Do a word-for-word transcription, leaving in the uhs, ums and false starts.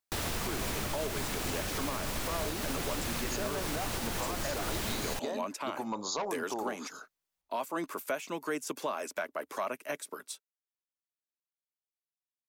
Crew can always go the extra mile, and the ones who get it early, so everyone can go home on time. There's Grainger, offering professional-grade supplies backed by product experts